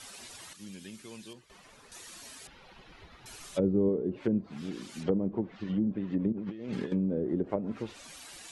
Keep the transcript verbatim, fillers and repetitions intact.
grüne Linke und so? Also ich finde, wenn man guckt, wie die Jugendlichen die Linken wählen, in äh, Elefantenkostüm,